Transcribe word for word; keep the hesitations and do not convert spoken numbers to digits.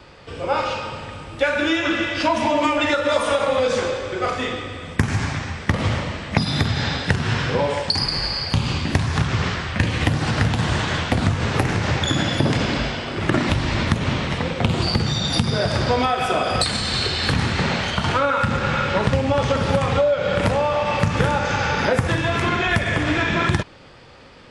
Ça marche? quatre dribbles, changement de main obligatoire sur la progression. C'est parti. Off. C'est pas mal ça. un, changement de main chaque fois. deux, trois, quatre. Restez bien.